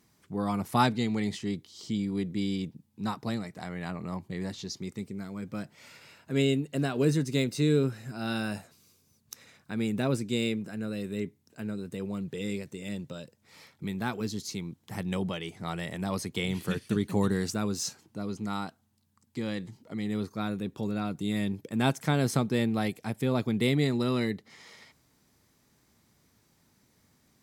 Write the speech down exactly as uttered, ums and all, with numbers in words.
were on a five-game winning streak, he would be not playing like that. I mean, I don't know. Maybe that's just me thinking that way. But, I mean, in that Wizards game, too, uh, I mean, that was a game. I know they, they I know that they won big at the end, but, I mean, that Wizards team had nobody on it, and that was a game for three quarters. That was that was not good. I mean, it was glad that they pulled it out at the end. And that's kind of something, like, I feel like when Damian Lillard